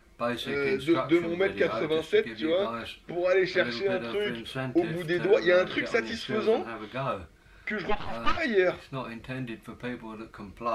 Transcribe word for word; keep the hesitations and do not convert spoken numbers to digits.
euh, de, de mon mètre quatre-vingt-sept, tu vois, pour aller chercher un truc au bout des doigts. Il y a un truc satisfaisant que je retrouve pas ailleurs.